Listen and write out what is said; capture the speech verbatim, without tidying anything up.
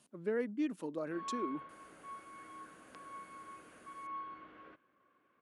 A very beautiful daughter, too.